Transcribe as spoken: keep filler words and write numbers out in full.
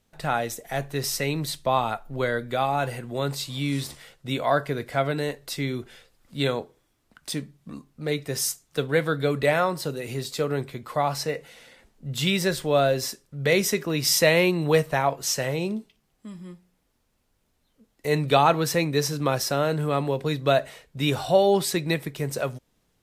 baptized at this same spot where God had once used the Ark of the Covenant to, you know, to make this the river go down so that his children could cross it. Jesus was basically saying without saying, mm-hmm. and God was saying, "This is my son who I'm well pleased." But the whole significance of